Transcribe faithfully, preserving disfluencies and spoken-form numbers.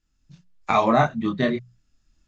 Ahora yo te haría